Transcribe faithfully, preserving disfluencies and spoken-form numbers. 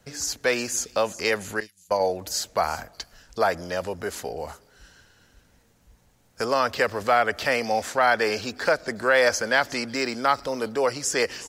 space of every bald spot like never before. The lawn care provider came on Friday and he cut the grass, and after he did, he knocked on the door. He said,